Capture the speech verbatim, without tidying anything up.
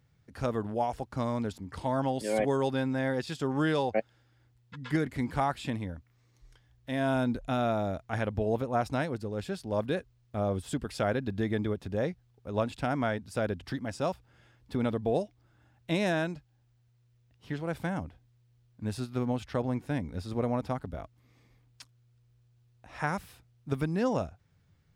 covered waffle cone. There's some caramel right. swirled in there. It's just a real right. good concoction here. And uh, I had a bowl of it last night. It was delicious. Loved it. I uh, was super excited to dig into it today. At lunchtime, I decided to treat myself to another bowl. And here's what I found. And this is the most troubling thing. This is what I want to talk about. Half the vanilla